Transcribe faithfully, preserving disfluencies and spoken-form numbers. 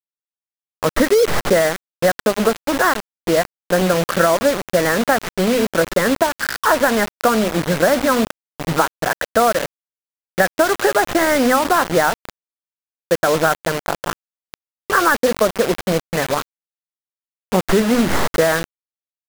Oczywiście, jak to w gospodarstwie, będą krowy i cielęta, świnie i prosięta, a zamiast koni i zwierząt dwa traktory. Traktorów chyba się nie obawiasz? Pytał żartem tata. Mama tylko się uśmiechnęła. Oczywiście.